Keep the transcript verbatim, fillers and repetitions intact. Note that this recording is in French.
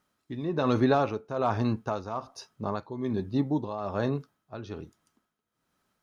Il naît dans le village Talla N'Tazart, dans la commune d'Ibou Drâren, Algérie.